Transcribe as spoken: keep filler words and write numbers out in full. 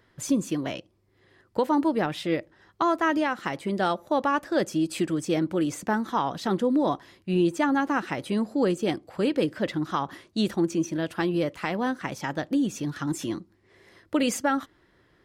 性行为。国防部表示，澳大利亚海军的霍巴特级驱逐舰布里斯班号上周末与加拿大海军护卫舰魁北克城号一同进行了穿越台湾海峡的例行航行。布里斯班